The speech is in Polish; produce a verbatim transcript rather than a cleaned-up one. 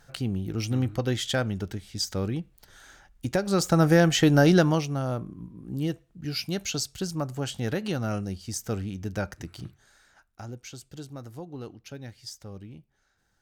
takimi różnymi podejściami do tych historii. I tak zastanawiałem się, na ile można nie, już nie przez pryzmat właśnie regionalnej historii i dydaktyki, ale przez pryzmat w ogóle uczenia historii